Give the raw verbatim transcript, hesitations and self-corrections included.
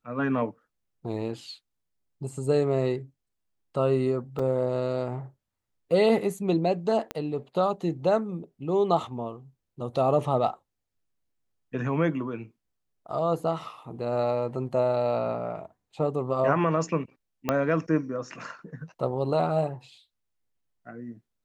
الله ينور. ماشي. لسه زي ما هي. طيب آه، ايه اسم المادة اللي بتعطي الدم لون احمر؟ لو تعرفها بقى. الهيموجلوبين. اه صح. ده ده انت شاطر بقى يا أهو. عم انا اصلا مجال طبي اصلا. طب والله عاش. حبيبي.